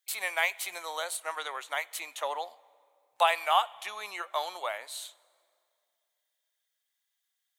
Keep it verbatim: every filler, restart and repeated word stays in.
eighteen and nineteen in the list, remember there was nineteen total. By not doing your own ways,